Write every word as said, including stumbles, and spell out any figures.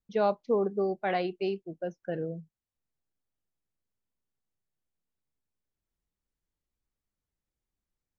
Job छोड़ दो, पढ़ाई पे ही फोकस करो।